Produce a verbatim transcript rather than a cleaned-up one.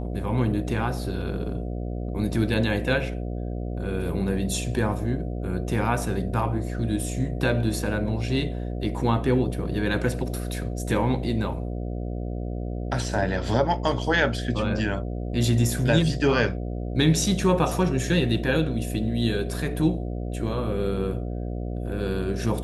On avait vraiment une terrasse, euh, on était au dernier étage, euh, on avait une super vue, euh, terrasse avec barbecue dessus, table de salle à manger et coin apéro, tu vois. Il y avait la place pour tout, tu vois. C'était vraiment énorme. Ah, ça a l'air vraiment incroyable ce que tu ouais. me dis là. Et j'ai des souvenirs. La vie de rêve. Même si, tu vois, parfois, je me souviens, il y a des périodes où il fait nuit euh, très tôt, tu vois, euh, euh, genre